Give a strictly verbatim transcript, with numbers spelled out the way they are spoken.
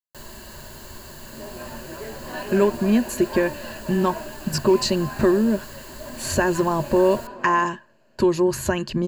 L'autre mythe, c'est que non, du coaching pur, ça se vend pas à toujours cinq mille